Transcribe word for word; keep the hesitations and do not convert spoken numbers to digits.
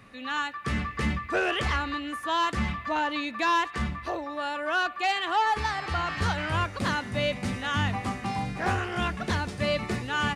Tonight, put it down inside. What do you got? Whole lot of rock and a whole lot of bop. Gonna rock my baby tonight. Gonna rock my baby tonight.